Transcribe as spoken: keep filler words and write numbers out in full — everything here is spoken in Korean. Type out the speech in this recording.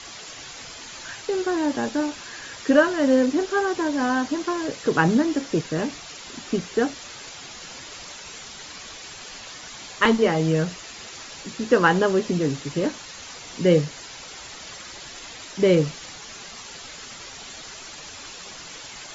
펜팔하다가 그러면은 펜팔하다가 펜팔 그 만난 적도 있어요? 직접? 아니 아니요. 직접 만나보신 적 있으세요? 네. 네.